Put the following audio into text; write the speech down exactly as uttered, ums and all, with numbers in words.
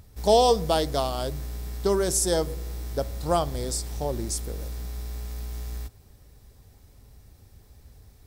called by God to receive the promised Holy Spirit.